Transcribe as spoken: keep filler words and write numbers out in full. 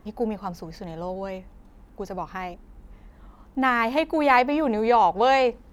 นี่กูมีความสุขที่สุดในโลกเว้ยกูจะบอกให้นายให้กูย้ายไปอยู่นิวยอร์กเว้ย